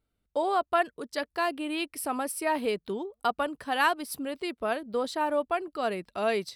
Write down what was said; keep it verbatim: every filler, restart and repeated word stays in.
ओ अपन उचक्कागिरीक समस्या हेतु अपन खराब स्मृति पर दोषारोपण करैत अछि।